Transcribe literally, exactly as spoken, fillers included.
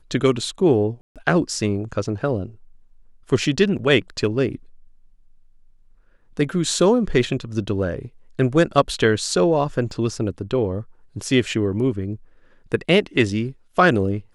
to go to school without seeing Cousin Helen, for she didn't wake till late. They grew so impatient of the delay, and went upstairs so often to listen at the door and see if she were moving, that Aunt Izzie finally